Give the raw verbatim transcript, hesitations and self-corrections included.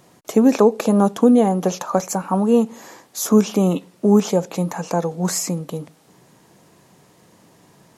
Тэгвэл уг кино түүний амьдралд тохиолдсон хамгийн сүүлийн үйл явдлын талаар өгүүлсэн гэнэ.